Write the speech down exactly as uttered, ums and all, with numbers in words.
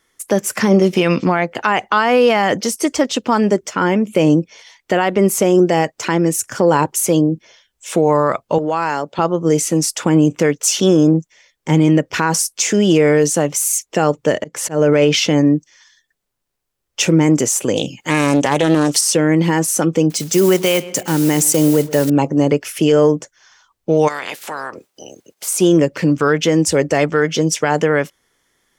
That's kind of you, Mark. I, I uh, just to touch upon the time thing, that I've been saying that time is collapsing for a while, probably since twenty thirteen. And in the past two years, I've felt the acceleration tremendously. And I don't know if CERN has something to do with it, uh, messing with the magnetic field, or if we're seeing a convergence or a divergence, rather, of